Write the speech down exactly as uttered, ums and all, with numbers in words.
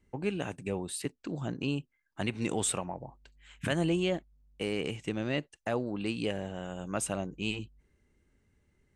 راجل هتجوز ست وهن ايه، هنبني اسره مع بعض. فانا ليا آه، اهتمامات او ليا مثلا ايه،